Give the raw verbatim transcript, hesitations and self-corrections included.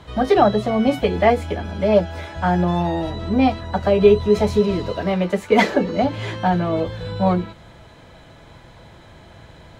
もちろん私もミステリー大好きなので、あのー、ね、赤い霊柩車シリーズとかね、めっちゃ好きなのでね、あのー、もう、